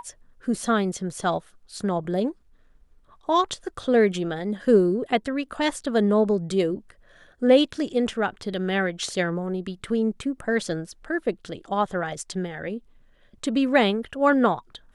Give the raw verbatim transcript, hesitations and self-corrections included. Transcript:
who signs himself Snobling? Ought the clergyman who, at the request of a noble duke, lately interrupted a marriage ceremony between two persons perfectly authorized to marry, to be ranked or not